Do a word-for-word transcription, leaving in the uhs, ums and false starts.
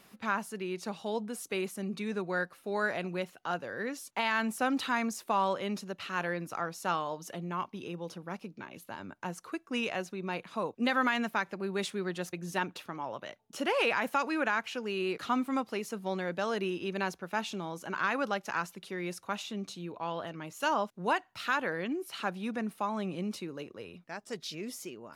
capacity to hold the space and do the work for and with others, and sometimes fall into the patterns ourselves and not be able to recognize them as quickly as we might hope. Never mind the fact that we wish we were just exempt from all of it. Today, I thought we would actually come from a place of vulnerability, even as professionals, and I would like to ask the curious question to you all and myself, what patterns have you been falling into lately? That's a juicy one.